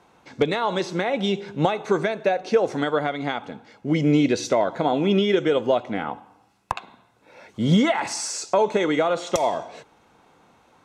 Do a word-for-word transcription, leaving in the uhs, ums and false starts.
But now Miss Maggie might prevent that kill from ever having happened. We need a star. Come on, we need a bit of luck now. Yes! Okay, we got a star.